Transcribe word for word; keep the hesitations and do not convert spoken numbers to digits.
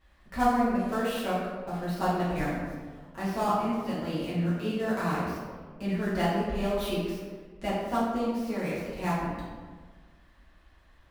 Covering the first stroke of her sudden appearance, I saw instantly in her eager eyes, in her deadly pale cheeks, that something serious had happened.